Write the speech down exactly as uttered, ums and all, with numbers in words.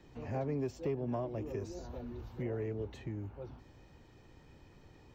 Having this stable mount like this, we are able to